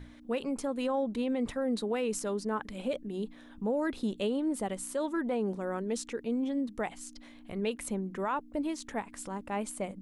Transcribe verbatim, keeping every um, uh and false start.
Wait until the old demon turns away so's not to hit me. Mord, he aims at a silver dangler on Mister Injun's breast, and makes him drop in his tracks like I said.